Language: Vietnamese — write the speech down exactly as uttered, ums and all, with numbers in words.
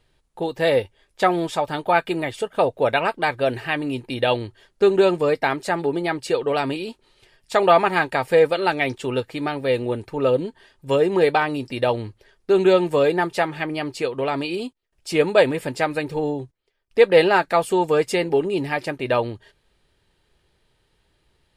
Cụ thể, trong sáu tháng qua, kim ngạch xuất khẩu của Đắk Lắk đạt gần hai mươi nghìn tỷ đồng, tương đương với tám trăm bốn mươi lăm triệu đô la Mỹ. Trong đó, mặt hàng cà phê vẫn là ngành chủ lực khi mang về nguồn thu lớn với mười ba nghìn tỷ đồng, tương đương với năm trăm hai mươi lăm triệu đô la Mỹ, chiếm bảy mươi phần trăm doanh thu. Tiếp đến là cao su với trên bốn nghìn hai trăm tỷ đồng,